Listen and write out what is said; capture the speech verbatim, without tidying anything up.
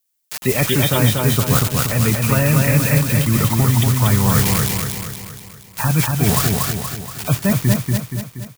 They exercise discipline, and they plan and execute according to priority. Habit four. Effective